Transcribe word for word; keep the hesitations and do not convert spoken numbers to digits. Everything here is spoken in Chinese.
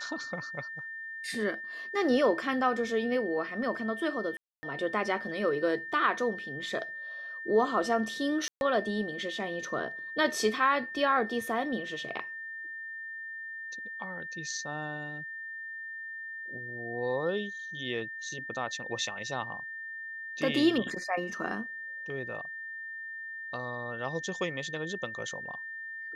是，那你有看到，就是因为我还没有看到最后的嘛，就大家可能有一个大众评审，我好像听说了第一名是单依纯，那其他第二、第三名是谁啊？第二、第三，我也记不大清了。我想一下哈，但第一名第是单依纯。对的，呃，然后最后一名是那个日本歌手嘛，